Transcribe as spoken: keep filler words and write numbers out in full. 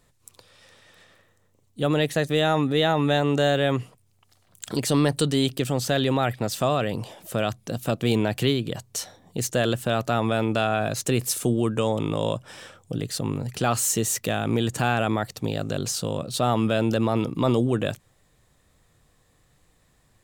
Ja, men exakt. Vi, an- vi använder liksom metodiker från sälj- och marknadsföring för att, för att vinna kriget. Istället för att använda stridsfordon och, och liksom klassiska militära maktmedel så, så använder man, man ordet.